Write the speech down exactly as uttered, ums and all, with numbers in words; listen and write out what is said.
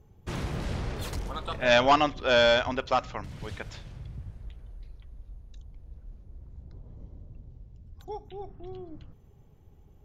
One on top. Uh, one on uh, on the platform. Wicked. Woo, woo, woo.